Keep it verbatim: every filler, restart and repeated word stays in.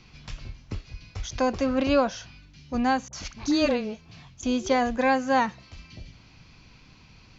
Что ты врешь? У нас в Кирове сейчас гроза.